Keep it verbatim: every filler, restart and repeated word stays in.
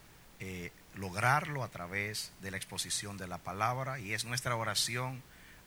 eh, lograrlo a través de la exposición de la palabra, y es nuestra oración